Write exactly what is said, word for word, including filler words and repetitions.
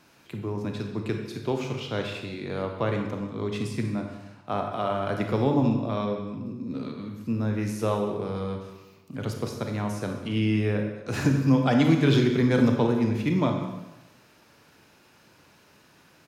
Был, значит, букет цветов шуршащий, парень там очень сильно а, а, одеколоном а, на весь зал а, распространялся. И ну, они выдержали примерно половину фильма.